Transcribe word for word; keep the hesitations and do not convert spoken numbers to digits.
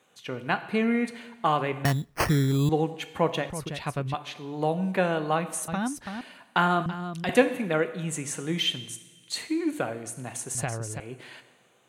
during that period? Are they meant to launch projects, projects which have a much longer lifespan? lifespan? Um, um, I don't think there are easy solutions to those necessarily. necessarily.